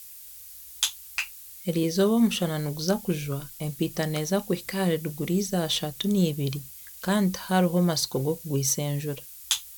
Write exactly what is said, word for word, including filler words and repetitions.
Eriizooba omushana niguza kujwa empeta neeza kuhika ahari diguri za ashatu n'ibiri kandi tihariho masiko g'okugwisa enjura.